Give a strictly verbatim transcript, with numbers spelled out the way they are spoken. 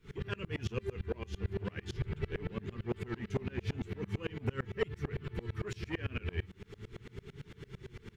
enemies of the cross of Christ. Today, one hundred thirty-two nations proclaim their hatred for Christianity.